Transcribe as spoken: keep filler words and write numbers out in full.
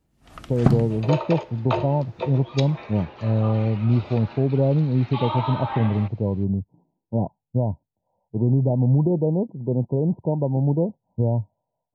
Voor de zoekstof, doorgaan in Rotterdam. Ja. Uh, nu gewoon voorbereiding en je zit ook even een afzondering, vertelde je nu. Ja, ja. Ik ben nu bij mijn moeder, ben ik. Ik ben in trainingskamp bij mijn moeder. Ja.